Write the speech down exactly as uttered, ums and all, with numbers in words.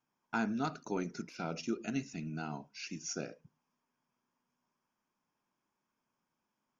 "I'm not going to charge you anything now," she said.